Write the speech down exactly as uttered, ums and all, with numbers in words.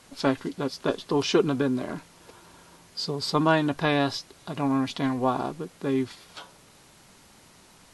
factory. That's that those shouldn't have been there. So somebody in the past, I don't understand why, but they've